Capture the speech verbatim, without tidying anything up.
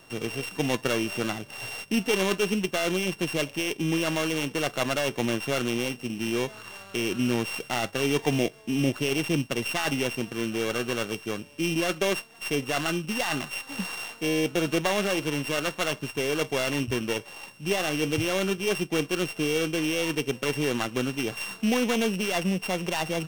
Eso es como tradicional. Y tenemos dos invitados muy especial que muy amablemente la Cámara de Comercio de Armenia del Quindío eh, nos ha traído como mujeres empresarias, emprendedoras de la región. Y las dos se llaman Dianas. Eh, pero entonces vamos a diferenciarlas para que ustedes lo puedan entender. Diana, bienvenida, buenos días y cuéntenos usted de dónde viene, de qué empresa y demás. Buenos días. Muy buenos días, muchas gracias.